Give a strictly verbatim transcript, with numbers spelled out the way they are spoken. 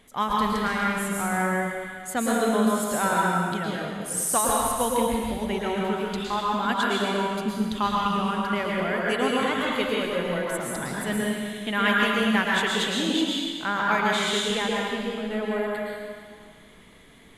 oftentimes are some of the most, um, you know, soft-spoken people. They don't really talk much. They don't talk beyond their work. They don't advocate for their work sometimes. And, you know, I think that should change. Uh, artists should be advocating for their work.